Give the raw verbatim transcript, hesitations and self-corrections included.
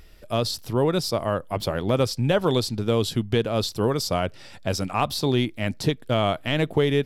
us throw it aside, or, I'm sorry, let us never listen to those who bid us throw it aside as an obsolete, antiqu- uh, antiquated,